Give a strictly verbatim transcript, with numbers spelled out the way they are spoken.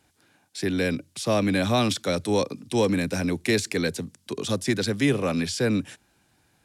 silleen saaminen hanskaa ja tuo, tuominen tähän niinku keskelle, että sä saat siitä sen virran, niin sen